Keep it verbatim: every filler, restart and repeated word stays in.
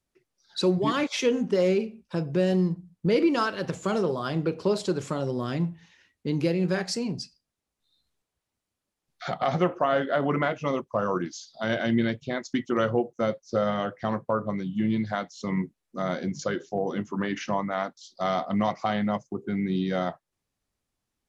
So why shouldn't they have been maybe not at the front of the line, but close to the front of the line in getting vaccines? Other pri- I would imagine other priorities. I, I mean, I can't speak to it. I hope that uh, our counterpart on the union had some uh, insightful information on that. Uh, I'm not high enough within the uh,